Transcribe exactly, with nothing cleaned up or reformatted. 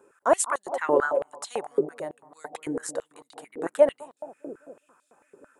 I spread the towel out on the table and began to work in the stuff indicated by Kennedy.